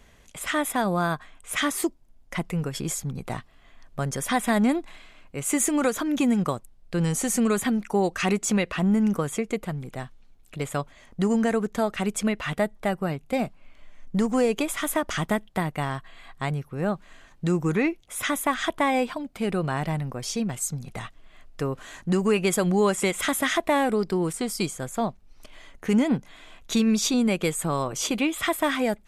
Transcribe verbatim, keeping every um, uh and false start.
사사와 사숙 같은 것이 있습니다. 먼저 사사는 스승으로 섬기는 것 또는 스승으로 삼고 가르침을 받는 것을 뜻합니다. 그래서 누군가로부터 가르침을 받았다고 할 때 누구에게 사사받았다가 아니고요. 누구를 사사하다의 형태로 말하는 것이 맞습니다. 또 누구에게서 무엇을 사사하다로도 쓸 수 있어서 그는 김 시인에게서 시를 사사하였다